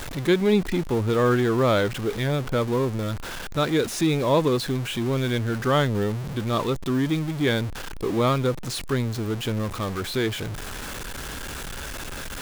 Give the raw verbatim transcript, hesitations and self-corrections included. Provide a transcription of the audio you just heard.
A good many people had already arrived, but Anna Pavlovna, not yet seeing all those whom she wanted in her drawing-room, did not let the reading begin, but wound up the springs of a general conversation.